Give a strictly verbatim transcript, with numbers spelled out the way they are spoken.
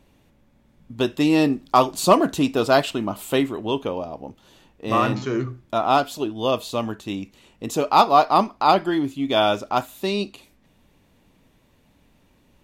but then I, Summer Teeth is actually my favorite Wilco album. And mine too. I absolutely love Summer Teeth, and so I like. I'm. I agree with you guys. I think